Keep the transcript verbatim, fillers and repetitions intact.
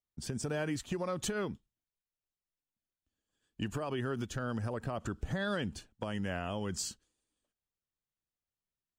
Cincinnati's Q one oh two. You've probably heard the term helicopter parent by now. It's